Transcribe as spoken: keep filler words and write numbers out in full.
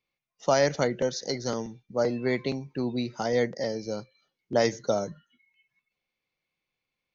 Firefighter's exam while waiting to be hired as a lifeguard.